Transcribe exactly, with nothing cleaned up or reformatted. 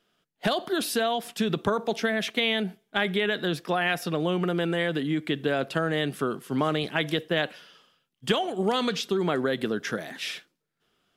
help yourself to the purple trash can. I get it. There's glass and aluminum in there that you could uh, turn in for, for money. I get that. Don't rummage through my regular trash.